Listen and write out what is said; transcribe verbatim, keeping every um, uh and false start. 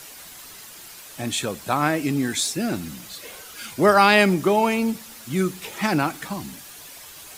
and shall die in your sins. Where I am going, you cannot come.